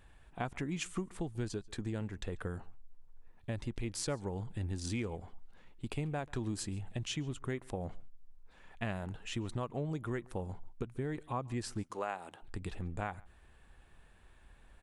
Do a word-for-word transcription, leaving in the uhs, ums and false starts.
After each fruitful visit to the undertaker, and he paid several in his zeal, he came back to Lucy, and she was grateful. And she was not only grateful, but very obviously glad to get him back.